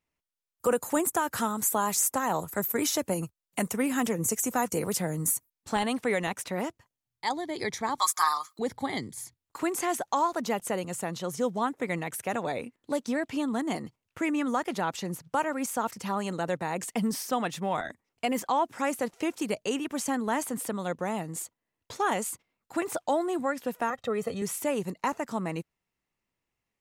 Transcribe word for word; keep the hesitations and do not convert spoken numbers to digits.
Go to quince.com slash style for free shipping and three sixty-five day returns. Planning for your next trip? Elevate your travel style with Quince. Quince has all the jet-setting essentials you'll want for your next getaway, like European linen, premium luggage options, buttery soft Italian leather bags, and so much more. And is all priced at fifty to eighty percent less than similar brands. Plus, Quince only works with factories that use safe and ethical manufacturing.